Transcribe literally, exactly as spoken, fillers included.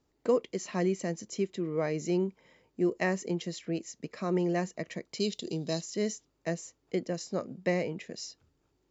Gold is highly sensitive to rising U S interest rates, becoming less attractive to investors as it does not bear interest.